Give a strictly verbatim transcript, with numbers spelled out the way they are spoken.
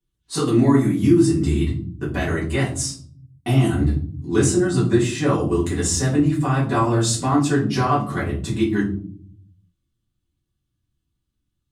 So the more you use Indeed, the better it gets. And listeners of this show will get a seventy-five dollars sponsored job credit to get your